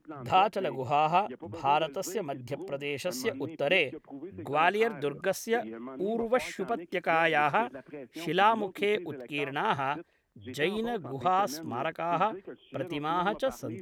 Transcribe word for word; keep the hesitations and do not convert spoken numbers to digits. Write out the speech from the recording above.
धातलगुहाः भारतस्य मध्यप्रदेशस्य उत्तरे ग्वालियर् दुर्गस्य ऊर्वश्युपत्यकायाः शिलामुखे उत्कीर्णाः जैनगुहास्मारकाः प्रतिमाः च सन्ति।